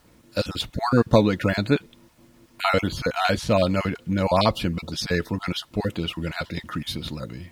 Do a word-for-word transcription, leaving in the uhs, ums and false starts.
as a supporter of public transit, I would say I saw no no option but to say if we're going to support this, we're going to have to increase this levy.